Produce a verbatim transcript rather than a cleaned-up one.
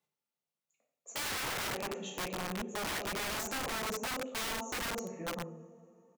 Zwei Jahre später ließ er auf die Geisterrolle des Luftraums zurückzuführen.